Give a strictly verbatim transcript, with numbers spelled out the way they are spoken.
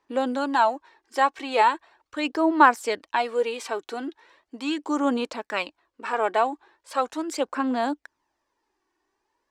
लन्दनआव, जाफरीआ फैगौ merchant Ivory सावथुन 'दि गुरु'नि थाखाय भारतआव सावथुन सेबखांनो